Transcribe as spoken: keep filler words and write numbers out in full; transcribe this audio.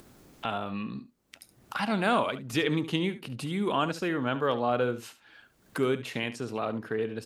Um, I don't know. I, I mean, can you do you honestly remember a lot of good chances Loudoun created